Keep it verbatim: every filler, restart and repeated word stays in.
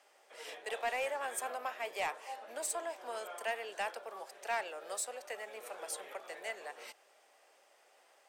Pero para ir avanzando más allá, no solo es mostrar el dato por mostrarlo, no solo es tener la información por tenerla,